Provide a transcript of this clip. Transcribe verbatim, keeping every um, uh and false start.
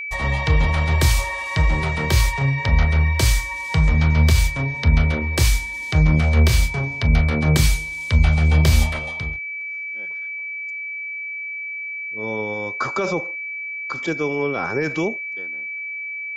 어, 급가속 급제동을 안 해도 네네.